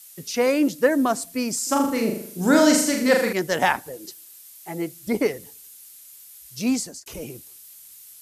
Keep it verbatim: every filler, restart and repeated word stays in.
to change, there must be something really significant that happened. And it did. Jesus came.